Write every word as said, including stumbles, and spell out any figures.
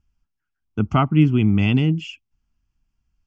The properties we manage